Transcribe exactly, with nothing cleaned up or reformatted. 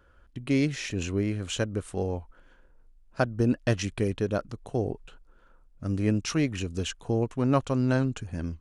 De Guiche, as we have said before, had been educated at the court, and the intrigues of this court were not unknown to him.